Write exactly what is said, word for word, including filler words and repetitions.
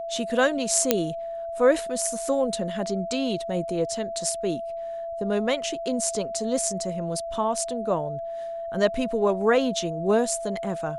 She could only see, for if Mister Thornton had indeed made the attempt to speak, the momentary instinct to listen to him was past and gone, and their people were raging worse than ever.